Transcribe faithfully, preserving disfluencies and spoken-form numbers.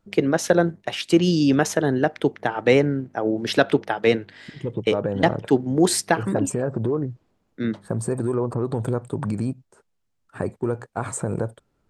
ممكن مثلا اشتري مثلا لابتوب تعبان، او مش لابتوب تعبان، لابتوب إيه، تعبان يا معلم. لابتوب مستعمل. الخمسين ألف دول، مم. خمسين ألف دول لو أنت حطيتهم في لابتوب جديد هيجيبوا لك أحسن لابتوب.